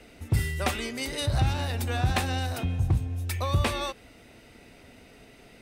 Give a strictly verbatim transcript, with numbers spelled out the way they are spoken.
Don't leave me here high and dry.